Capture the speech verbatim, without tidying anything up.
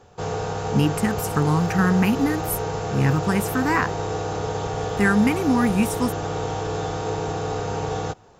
Need tips for long-term maintenance? We have a place for that. There are many more useful